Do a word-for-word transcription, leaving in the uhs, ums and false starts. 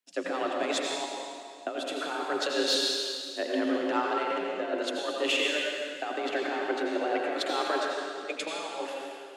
of college baseball. Those two conferences that heavily dominated uh, the sport this year, Southeastern Conference and the Atlantic Coast Conference. Big twelve